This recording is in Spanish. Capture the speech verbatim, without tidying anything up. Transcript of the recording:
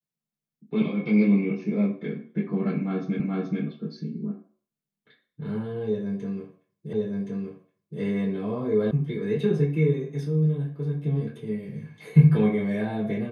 Bueno, depende de la universidad, te, te cobran más, menos, menos, pero sí, igual. Ah, ya te entiendo. Ya, ya te entiendo. Eh, no, igual complicado. De hecho, sé que eso es una de las cosas que me, que como que me da pena